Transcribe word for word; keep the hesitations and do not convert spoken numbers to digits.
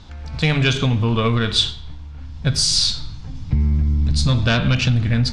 I think I'm just gonna build over it. It's it's not that much in the grand